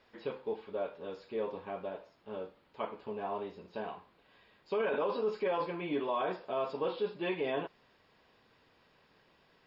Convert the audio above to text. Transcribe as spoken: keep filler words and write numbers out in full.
typical for that uh, scale to have that uh, type of tonalities and sound. So yeah, those are the scales going to be utilized. Uh, so let's just dig in.